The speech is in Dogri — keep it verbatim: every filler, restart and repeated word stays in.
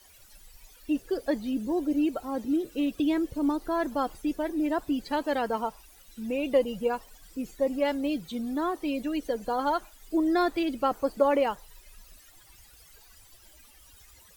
इक अजीबो-गरीब आदमी एटीऐम्म थमां घर बापसी पर मेरा पीछा करा दा हा। में डरी गेआ, इस करियै में जिन्ना तेज होई सकदा हा उन्ना तेज बापस दौड़ेआ।